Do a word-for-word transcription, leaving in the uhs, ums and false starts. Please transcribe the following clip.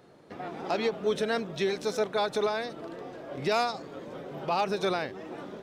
अब ये पूछना हम जेल से सरकार चलाएं या बाहर से चलाएं।